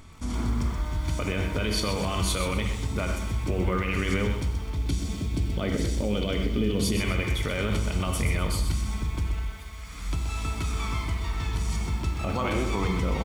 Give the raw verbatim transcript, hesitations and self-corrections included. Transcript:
But yeah, that is so un-Sony, that Wolverine reveal. Like, only like a little cinematic trailer and nothing else. Like, what Wolverine though?